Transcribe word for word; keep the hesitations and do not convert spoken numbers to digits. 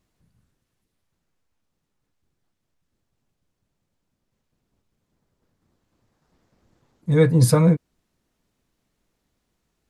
Evet, insanı